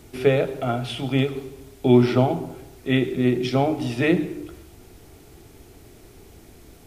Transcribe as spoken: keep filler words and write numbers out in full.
faire un sourire aux gens. Et les gens disaient